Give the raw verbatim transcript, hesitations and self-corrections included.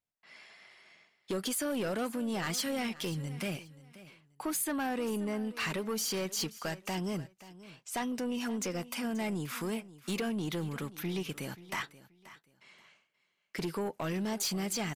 여기서 여러분이 아셔야 할 게 있는데 코스 마을에 있는 바르보 씨의 집과 땅은 쌍둥이 형제가 태어난 이후에 이런 이름으로 불리게 되었다. 그리고 얼마 지나지